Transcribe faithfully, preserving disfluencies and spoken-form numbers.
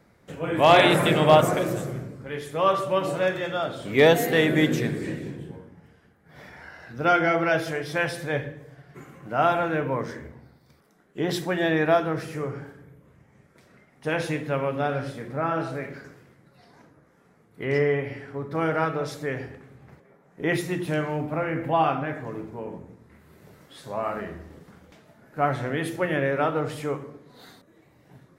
Воистину воскресен! Христос посреди нас! Jeste i bit će. Draga braćo i sestre, narode Božji, ispunjeni radošću, čestitamo današnji praznik i u toj radosti ističemo u prvi plan nekoliko stvari. Kažem, ispunjeni radošću,